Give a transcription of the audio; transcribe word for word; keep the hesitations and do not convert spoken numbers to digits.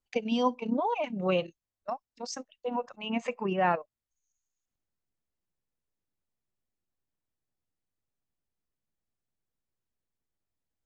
tenido que no es bueno, ¿no? Yo siempre tengo también ese cuidado.